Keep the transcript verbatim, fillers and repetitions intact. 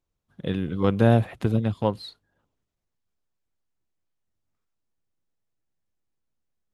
ال- وداها في حتة تانية خالص.